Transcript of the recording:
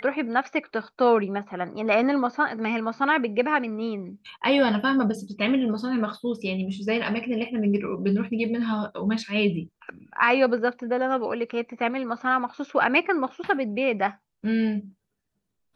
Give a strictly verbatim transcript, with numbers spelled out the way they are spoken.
تروحي بنفسك تختاري مثلا يعني، لان المصانع، ما هي المصانع بتجيبها منين؟ ايوه انا فاهمه، بس بتتعمل المصانع مخصوص يعني، مش زي الاماكن اللي احنا بنجر- بنروح نجيب منها قماش عادي. ايوه بالظبط، ده اللي انا بقولك، هي بتتعمل مصانع مخصوص واماكن مخصوصه بتبيع ده. امم.